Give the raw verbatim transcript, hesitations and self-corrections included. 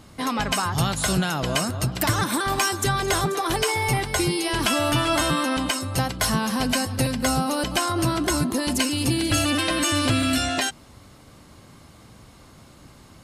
हमार बात हाँ सुनाव कहावा जन्म ले पिया हो तथागत गौतम बुद्ध जी।